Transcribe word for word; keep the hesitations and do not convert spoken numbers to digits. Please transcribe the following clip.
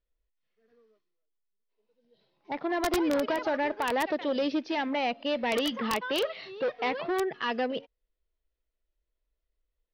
এখন আমাদের নৌকা চড়ার পালা, তো চলে এসেছি আমরা একেবারেই ঘাটে। তো এখন আগামী